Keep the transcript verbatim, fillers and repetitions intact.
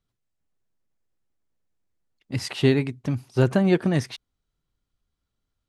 Eskişehir'e gittim. Zaten yakın Eskişehir.